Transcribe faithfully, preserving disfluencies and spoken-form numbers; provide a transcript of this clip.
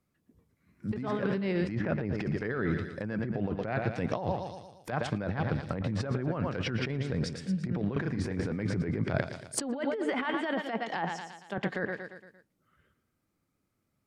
It's all over the news. These kind of things get buried, and then people look back and think, oh, that's when that happened, nineteen seventy-one. That sure changed things. Mm-hmm. People look at these things, and it makes a big impact. So what does it, how does that affect us, Doctor Kirk?